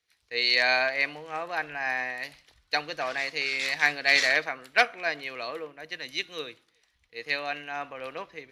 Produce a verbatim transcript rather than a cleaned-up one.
Thì, ờ, em muốn nói với anh là trong cái tội này thì hai người đây để phạm rất là nhiều lỗi luôn, đó chính là giết người. Thì theo anh, ơ, Bờ Đôn Đúc thì